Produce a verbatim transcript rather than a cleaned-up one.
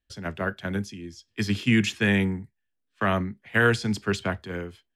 and have dark tendencies is a huge thing from Harrison's perspective.